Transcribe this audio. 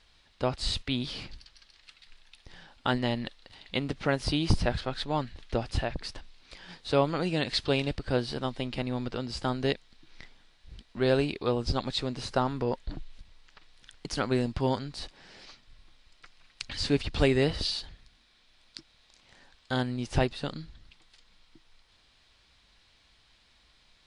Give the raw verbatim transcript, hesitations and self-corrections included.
dot speak, and then in the parentheses text box one dot text. So I'm not really going to explain it because I don't think anyone would understand it. Really, well, there's not much to understand, but it's not really important. So if you play this and you type something,